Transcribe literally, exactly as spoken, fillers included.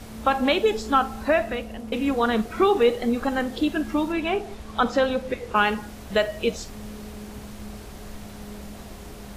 But maybe it's not perfect, and maybe you want to improve it, and you can then keep improving it until you find that it's